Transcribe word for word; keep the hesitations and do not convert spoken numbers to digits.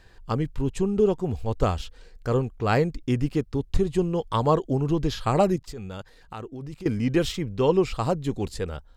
আমি প্রচণ্ড রকম হতাশ কারণ ক্লায়েন্ট এদিকে তথ্যের জন্য আমার অনুরোধে সাড়া দিচ্ছেন না আর ওদিকে লিডারশিপ দলও সাহায্য করছে না।